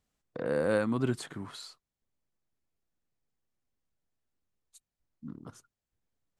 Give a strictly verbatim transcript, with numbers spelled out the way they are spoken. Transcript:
آه مودريتش كروس. بس.